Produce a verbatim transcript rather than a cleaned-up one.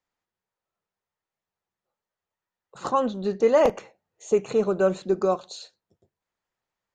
Franz de Télek! s'écrie Rodolphe de Gortz.